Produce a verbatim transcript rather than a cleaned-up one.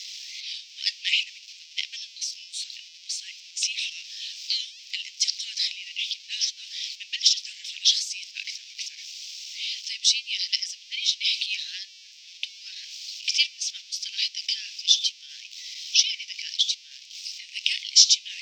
احنا دائما النص نوصل للنصائح والنصيحة أو الانتقاد، خلينا نحكي بناخده بنبلش نتعرف على شخصيتنا أكثر وأكثر. طيب جيني، هلا إذا بدنا نيجي نحكي عن موضوع كتير بنسمع مصطلح ذكاء اجتماعي، شو يعني ذكاء اجتماعي؟ الذكاء الاجتماعي